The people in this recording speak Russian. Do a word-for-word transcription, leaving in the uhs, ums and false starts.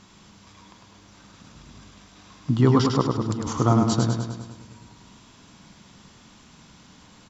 Девушка, Франция.